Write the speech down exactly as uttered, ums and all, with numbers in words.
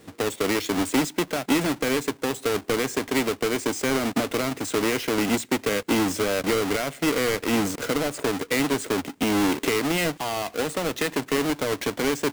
posto riješenih ispita. Iznad pedeset posto, od pedeset tri do pedeset sedam maturanti su riješili ispite iz geografije, iz hrvatskog, engleskog i kemije, a ostala četiri predmeta od četrdeset